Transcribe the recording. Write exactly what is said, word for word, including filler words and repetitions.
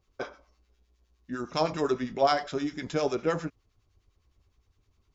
your contour to be black so you can tell the difference